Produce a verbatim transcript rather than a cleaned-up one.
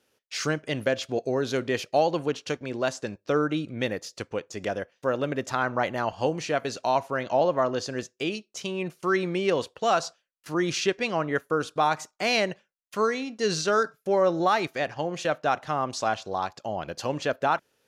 shrimp and vegetable orzo dish, all of which took me less than thirty minutes to put together. For a limited time right now, Home Chef is offering all of our listeners eighteen free meals, plus free shipping on your first box and free dessert for life at homechef.com slash locked on. That's homechef dot com